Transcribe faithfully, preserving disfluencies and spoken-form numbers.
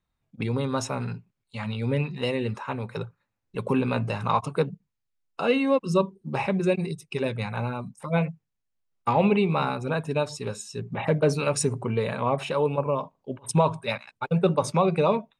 بيومين مثلا، يعني يومين ليالي الامتحان وكده لكل مادة، أنا أعتقد. أيوه بالظبط، بحب زنقة الكلاب يعني، أنا فعلا عمري ما زنقت نفسي، بس بحب أزنق نفسي في الكلية يعني، ما أعرفش أول مرة وبصمجت يعني، اتعلمت البصمجة كده أهو.